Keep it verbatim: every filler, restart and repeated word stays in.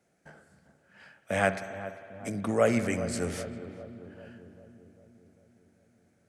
They had engravings of